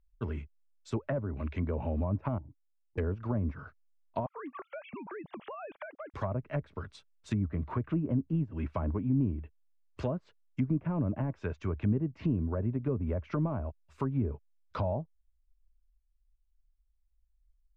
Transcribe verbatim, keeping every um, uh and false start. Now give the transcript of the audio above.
early so everyone can go home on time. There's Grainger, offering professional-grade supplies backed by product experts so you can quickly and easily find what you need. Plus, you can count on access to a committed team ready to go the extra mile for you. Call